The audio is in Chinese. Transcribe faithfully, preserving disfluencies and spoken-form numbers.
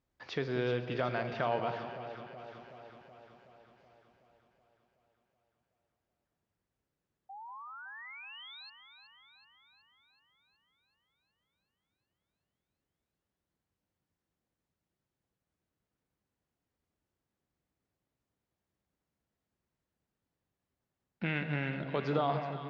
确实比较难挑吧。嗯嗯，我知道。